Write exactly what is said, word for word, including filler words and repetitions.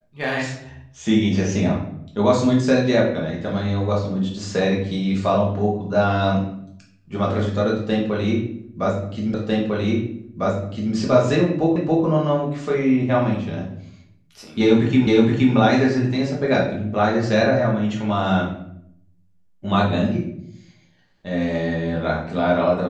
Mas, seguinte, assim, ó. Eu gosto muito de série de época, né? E também eu gosto muito de série que fala um pouco da, de uma trajetória do tempo ali, base- que do tempo ali, base- que se baseia um pouco, um pouco no, no que foi realmente, né? E sim. aí o Peaky, e aí o Peaky Blinders, ele tem essa pegada. Peaky Blinders era realmente uma, uma gangue, é, lá, que lá era lá